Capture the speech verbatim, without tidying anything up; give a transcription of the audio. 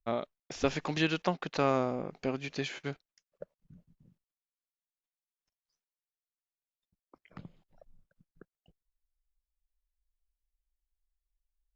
Ah, ça fait combien de temps que t'as perdu tes cheveux?